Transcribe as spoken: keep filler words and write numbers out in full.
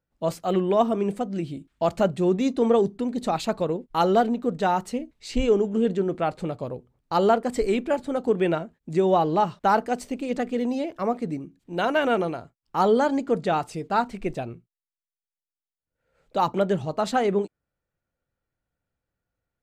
ওয়াসআলুল্লাহ মিন ফাদলিহি, অর্থাৎ যদি তোমরা উত্তম কিছু আশা করো, আল্লাহর নিকট যা আছে সেই অনুগ্রহের জন্য প্রার্থনা করো। আল্লাহর কাছে এই প্রার্থনা করবে না যে ও আল্লাহ তার কাছ থেকে এটা কেড়ে নিয়ে আমাকে দিন। না না না না না আল্লাহর নিকট যা আছে তা থেকে চান। তো আপনাদের হতাশা এবং